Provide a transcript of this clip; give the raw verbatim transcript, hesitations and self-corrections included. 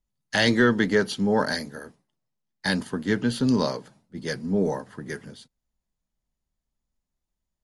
Anger begets more anger, and forgiveness and love beget more forgiveness.